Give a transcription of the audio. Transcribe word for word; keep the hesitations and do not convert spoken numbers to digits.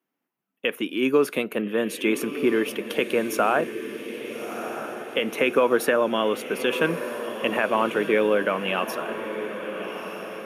If the Eagles can convince Jason Peters to kick inside and take over Seumalo's position and have Andre Dillard on the outside.